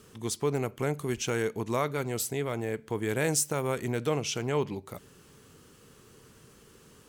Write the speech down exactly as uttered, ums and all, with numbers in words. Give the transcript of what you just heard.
gospodina Plenkovića je odlaganje, osnivanje povjerenstava i nedonošenje odluka.